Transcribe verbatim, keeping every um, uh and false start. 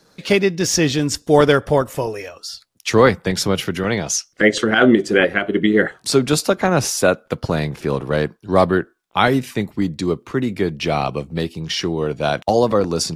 educated decisions for their portfolios. Troy, thanks so much for joining us. Thanks for having me today. Happy to be here. So just to kind of set the playing field, right? Robert, I think we do a pretty good job of making sure that all of our listeners